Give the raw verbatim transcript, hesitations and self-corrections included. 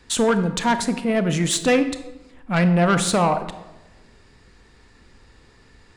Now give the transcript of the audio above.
Sword in the taxicab, as you state, I never saw it.